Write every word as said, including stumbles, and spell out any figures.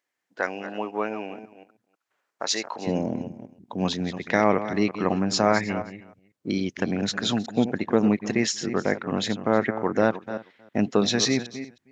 dan un muy buen, así como, como significado a la película, un mensaje. Y también es que son como películas muy tristes, ¿verdad? Que uno siempre va a recordar. Entonces sí,